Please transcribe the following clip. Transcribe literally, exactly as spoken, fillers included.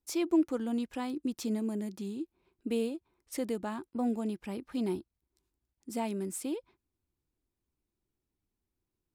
से बुंफुरलुनिफ्राय मिथिनो मोनो दि बे सोदोबा बंगनिफ्राय फैनाय, जाय मोनसे